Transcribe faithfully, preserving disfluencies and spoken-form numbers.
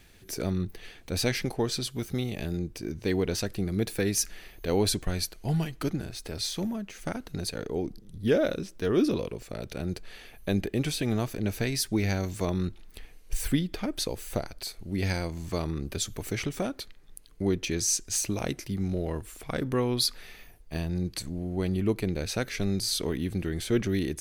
um, dissection courses with me, and they were dissecting the midface. They were surprised, oh my goodness, there's so much fat in this area. Oh yes, there is a lot of fat. And and interesting enough, in the face we have um, three types of fat. We have um, the superficial fat, which is slightly more fibrous, and when you look in dissections or even during surgery, it's